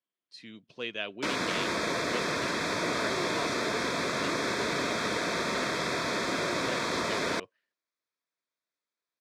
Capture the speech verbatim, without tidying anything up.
to play that winning game.